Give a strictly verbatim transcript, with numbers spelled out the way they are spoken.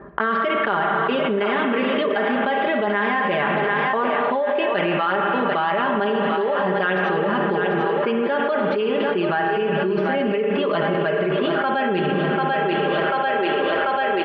आखिरकार एक नया मृत्यु अधिपत्र बनाया गया और खो के परिवार को बारह मई दो हज़ार सोलह को सिंगापुर जेल सेवा से दूसरे मृत्यु अधिपत्र की खबर मिली खबर मिली खबर मिली खबर मिली